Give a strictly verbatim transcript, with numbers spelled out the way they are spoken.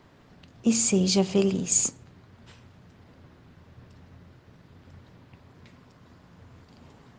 e seja feliz.